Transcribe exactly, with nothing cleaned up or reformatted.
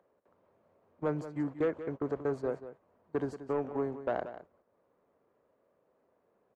Once you get into the desert, there is no going back.